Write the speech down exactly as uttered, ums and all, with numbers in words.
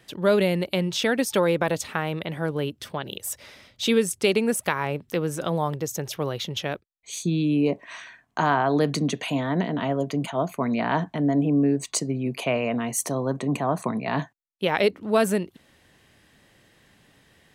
wrote in and shared a story about a time in her late twenties. She was dating this guy. It was a long-distance relationship. He uh, lived in Japan, and I lived in California. And then he moved to the U K, and I still lived in California. Yeah, it wasn't